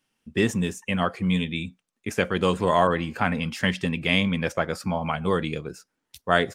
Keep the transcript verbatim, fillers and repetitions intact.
business in our community, except for those who are already kind of entrenched in the game. And that's like a small minority of us, right?